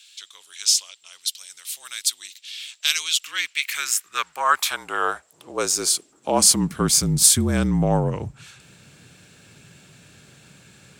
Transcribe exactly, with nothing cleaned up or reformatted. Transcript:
took over his slot, and I was playing there four nights a week. And it was great because the bartender was this awesome person, Sue Ann Morrow.